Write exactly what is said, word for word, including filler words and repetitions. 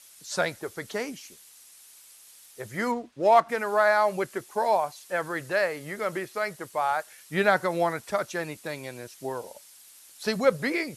sanctification. If you walking around with the cross every day, you're going to be sanctified. You're not going to want to touch anything in this world. See, we're being